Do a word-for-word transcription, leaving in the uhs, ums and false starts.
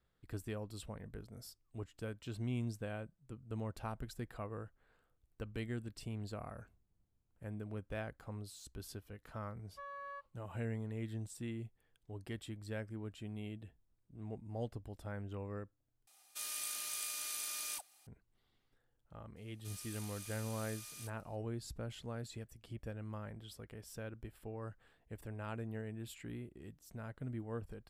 because they all just want your business, which that just means that the, the more topics they cover, the bigger the teams are. And then with that comes specific cons. Now, hiring an agency will get you exactly what you need m- multiple times over. Um, agencies are more generalized, not always specialized. So you have to keep that in mind. Just like I said before, if they're not in your industry, it's not going to be worth it